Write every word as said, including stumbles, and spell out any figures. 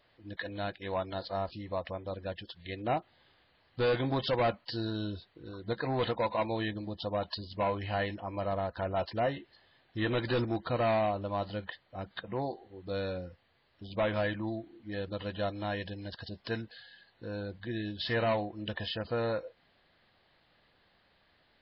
ንቅናቄ ዋና ጸሐፊ በአቶ አንዳርጋቸው ጽጌና በግንቦት ሰባት በቅርቡ በተቋቋመው የግንቦት ሰባት ህዝባዊ ኃይል አመራር አካላት ላይ የመግደል ሙከራ ለማድረግ አቅዶ በህዝባዊ ኃይሉ የመረጃና የደህንነት ክትትል ሴራው እንደከሸፈ